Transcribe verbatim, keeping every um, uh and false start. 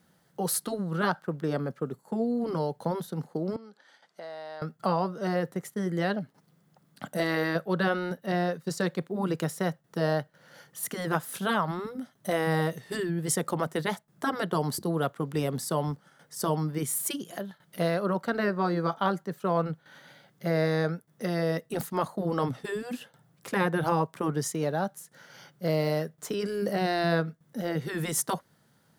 och stora problem med produktion och konsumtion eh, av eh, textilier. Eh, och den eh, försöker på olika sätt eh, skriva fram eh, hur vi ska komma till rätta med de stora problem som, som vi ser. Eh, och då kan det vara, ju vara allt ifrån eh, eh, information om hur kläder har producerats eh, till eh, hur vi stoppar